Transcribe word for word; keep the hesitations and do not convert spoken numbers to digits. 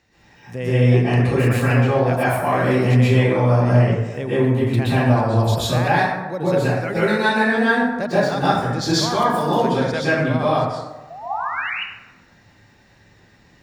They, and put in Frangel, F R A N J O L A, they will give you ten dollars also. So that, what is, what is that, thirty-nine ninety-nine? That's, That's nothing. nothing. This, this scarf alone is like seventy bucks.